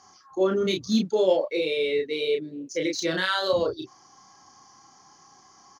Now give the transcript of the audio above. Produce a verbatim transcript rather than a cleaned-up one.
con un equipo eh, de, seleccionado y